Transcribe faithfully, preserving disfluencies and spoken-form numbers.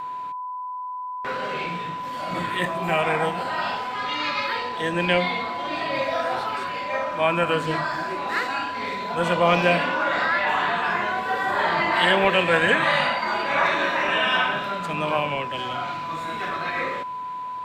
ఏం తిన్నావు? బాగుందా దోశ? దోశ బాగుందా? ఏం హోటల్ అది? చందమామ హోటల్లో.